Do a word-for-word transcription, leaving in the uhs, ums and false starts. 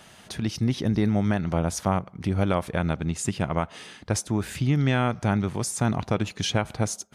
natürlich nicht in den Momenten, weil das war die Hölle auf Erden, da bin ich sicher, aber dass du viel mehr dein Bewusstsein auch dadurch geschärft hast,